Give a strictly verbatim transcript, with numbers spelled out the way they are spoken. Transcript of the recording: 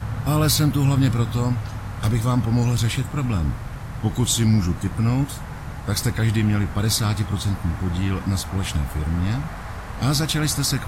Ale jsem tu hlavně proto, abych vám pomohl řešit problém. Pokud si můžu tipnout, tak jste každý měli padesát procent podíl na společné firmě a začali jste se